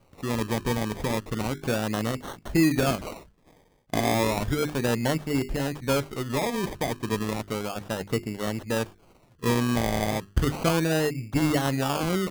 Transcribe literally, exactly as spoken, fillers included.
if you want to jump in on the show tonight. Uh, my next two guests are uh, here for their monthly appearance. They're very respected in the record, I say, Kicking Wednesday. In uh, Persona di Agnon,